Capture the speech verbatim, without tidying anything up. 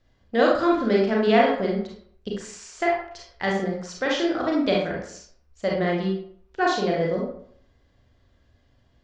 No compliment can be eloquent except as an expression of indifference, said Maggie, flushing a little.